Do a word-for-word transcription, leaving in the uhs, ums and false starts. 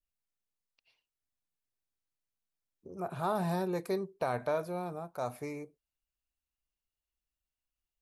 हाँ है, लेकिन टाटा जो है ना काफी।